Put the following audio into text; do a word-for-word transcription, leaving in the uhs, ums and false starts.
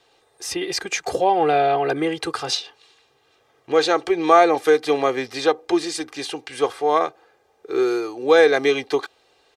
C'est, est-ce que tu crois en la, en la méritocratie ? Moi, j'ai un peu de mal, en fait. On m'avait déjà posé cette question plusieurs fois. Euh, ouais, la méritocratie.